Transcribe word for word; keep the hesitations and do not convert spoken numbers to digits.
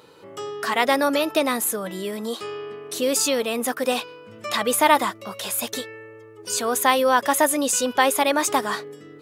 体のメンテナンスを理由にきゅう週連続で旅サラダを欠席。詳細を明かさずに心配されましたが、